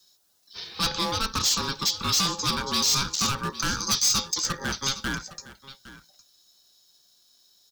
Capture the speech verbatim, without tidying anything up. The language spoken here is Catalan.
La primera persona que es presenti a la mesa per a votar l'accepti formalment.